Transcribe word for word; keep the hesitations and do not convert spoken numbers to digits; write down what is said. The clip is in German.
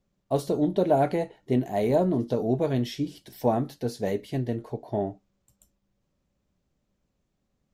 Aus der Unterlage, den Eiern und der oberen Schicht formt das Weibchen den Kokon.